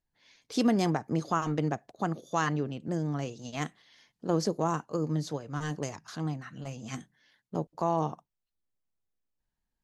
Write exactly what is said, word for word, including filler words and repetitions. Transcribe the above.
ที่มันยังแบบมีความเป็นแบบควันควันอยู่นิดนึงอะไรอย่างเงี้ยเรารู้สึกว่าเออมันสวยมากเลยอะข้างในนั้นอะไรอย่างเงี้ยแล้วก็